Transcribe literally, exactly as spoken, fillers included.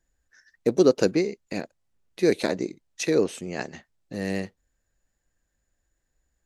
E bu da tabii e, diyor ki hadi şey olsun yani. E,